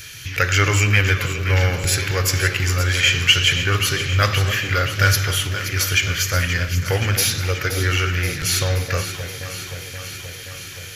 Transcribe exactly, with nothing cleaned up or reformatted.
Także rozumiemy trudną sytuację, w jakiej znaleźli się przedsiębiorcy i na tą chwilę w ten sposób jesteśmy w stanie im pomóc. Dlatego jeżeli są tacy